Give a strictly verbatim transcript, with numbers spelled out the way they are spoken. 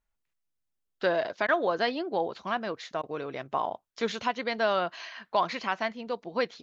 对，反正我在英国，我从来没有吃到过榴莲包，就是它这边的广式茶餐厅都不会提